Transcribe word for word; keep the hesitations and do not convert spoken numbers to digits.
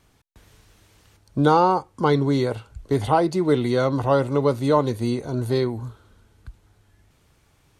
Na, mae'n wir, bydd rhaid i William roi'r newyddion iddi yn fyw.